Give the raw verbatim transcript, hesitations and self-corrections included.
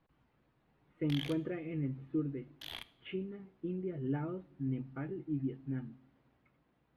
Se encuentra en el sur de China, India, Laos, Nepal y Vietnam.